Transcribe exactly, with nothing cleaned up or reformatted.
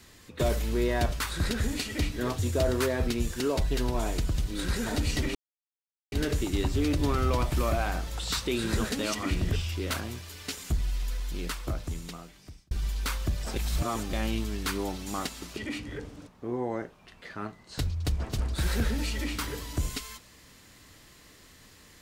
You go to rehab, and after you go to rehab you need locking away. Look at this, who'd want a life like that? Steaming off their own shit, eh? You fucking mugs. Six run game and you're mugs a bit. Alright, cunt.